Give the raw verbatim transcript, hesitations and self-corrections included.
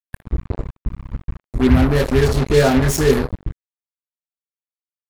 मान लीजिए अखिलेश जी के आने से